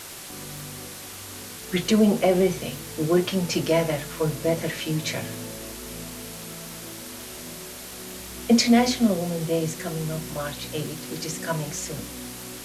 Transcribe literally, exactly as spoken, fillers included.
We're doing everything, working together for a better future. International Women's Day is coming up March eighth, which is coming soon.